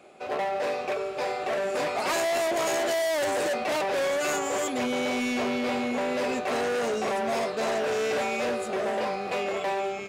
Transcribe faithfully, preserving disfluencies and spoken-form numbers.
Because my belly is hungry.